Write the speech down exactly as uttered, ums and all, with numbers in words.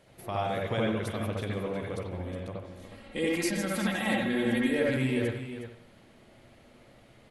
fare quello che stanno facendo loro in questo momento. E che sensazione è vederli